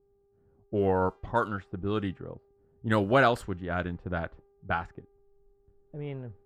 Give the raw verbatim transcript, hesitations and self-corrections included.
or partner stability drills. You know, what else would you add into that basket? I mean,